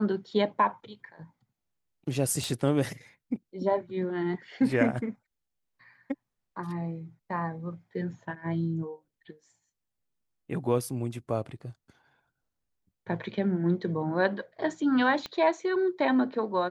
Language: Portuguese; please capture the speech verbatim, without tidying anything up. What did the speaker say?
que é Paprika. Já assisti também. Já viu, né? Já. Ai, tá, vou pensar em outros. Eu gosto muito de Páprica. Paprika é muito bom. Eu ado- Assim, eu acho que esse é um tema que eu gosto